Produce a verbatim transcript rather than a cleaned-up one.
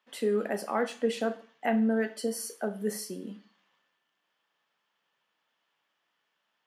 to as Archbishop Emeritus of the See.